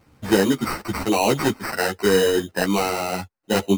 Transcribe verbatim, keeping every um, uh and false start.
Ovviamente si spingono oggi, si sarà anche il tema della puntata